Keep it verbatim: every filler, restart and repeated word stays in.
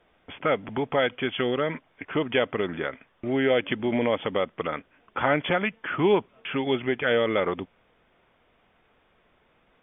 bu paytgacha ham ko'p gapirilgan. Bu yoki bu munosabat bilan qanchalik ko'p shu o'zbek ayollari